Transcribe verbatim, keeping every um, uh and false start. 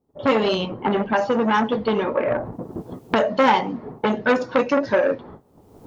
carrying an impressive amount of dinnerware. But then an earthquake occurred.